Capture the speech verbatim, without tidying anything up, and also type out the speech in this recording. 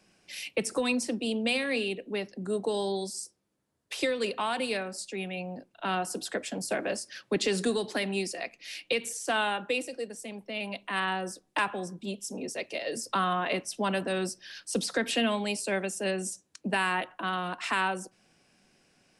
It's going to be married with Google's purely audio streaming uh, subscription service, which is Google Play Music. It's uh, basically the same thing as Apple's Beats Music is. Uh, it's one of those subscription-only services that uh, has